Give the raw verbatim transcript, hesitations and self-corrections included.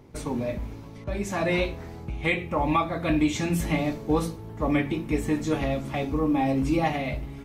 हो गए। कई सारे हेड ट्रॉमा का कंडीशंस हैं, पोस्ट ट्रॉमेटिक केसेस जो है, फाइब्रोमाइल्जिया है,